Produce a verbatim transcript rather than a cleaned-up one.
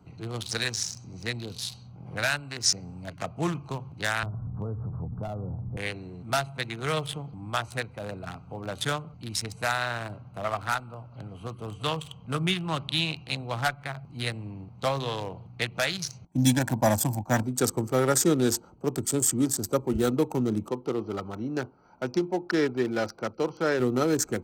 Tuvimos tres incendios grandes en Acapulco, ya fue sofocado el más peligroso, más cerca de la población, y se está trabajando en los otros dos. Lo mismo aquí en Oaxaca y en todo el país. Indica que para sofocar dichas conflagraciones, Protección Civil se está apoyando con helicópteros de la Marina, al tiempo que de las catorce aeronaves que